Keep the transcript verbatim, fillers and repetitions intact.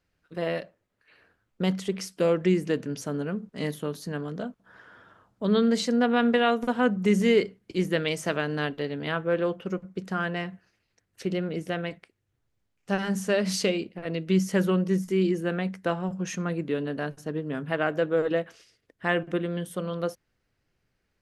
Ve Matrix dördü izledim sanırım en son sinemada. Onun dışında ben biraz daha dizi izlemeyi sevenlerdenim ya. Böyle oturup bir tane film izlemektense şey hani bir sezon diziyi izlemek daha hoşuma gidiyor nedense bilmiyorum. Herhalde böyle her bölümün sonunda